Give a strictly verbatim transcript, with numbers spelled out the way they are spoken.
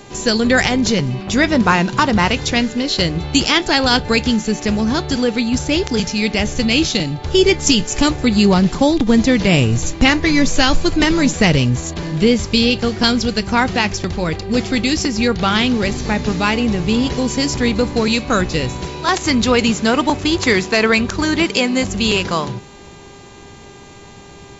cylinder engine driven by an automatic transmission. The anti-lock braking system will help deliver you safely to your destination. Heated seats comfort you on cold winter days. Pamper yourself with memory settings. This vehicle comes with a Carfax report, which reduces your buying risk by providing the vehicle's history before you purchase. Plus, enjoy these notable features that are included in this vehicle: